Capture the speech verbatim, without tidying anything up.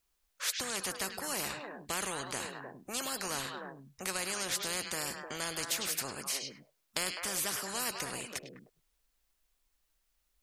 Что это такое, порода, не могла. Говорила, что это надо чувствовать. Это захватывает.